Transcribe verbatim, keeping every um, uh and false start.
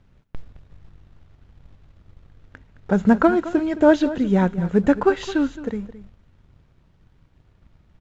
Познакомиться мне тоже приятно. Вы такой шустрый.